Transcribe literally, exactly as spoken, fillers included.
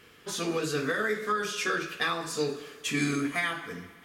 So it was the very first church council to happen.